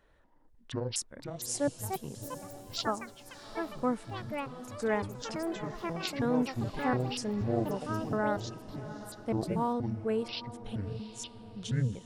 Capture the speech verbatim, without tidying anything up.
Jasper, Serpentine, Shaw, Orphan, Grant, Stone, Harrison, Brown, the wall waste of pains, genius.